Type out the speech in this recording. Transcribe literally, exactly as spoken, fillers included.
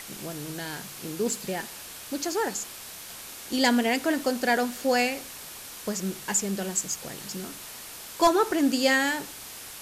o en una industria muchas horas. Y la manera en que lo encontraron fue pues haciendo las escuelas, ¿no? ¿Cómo aprendía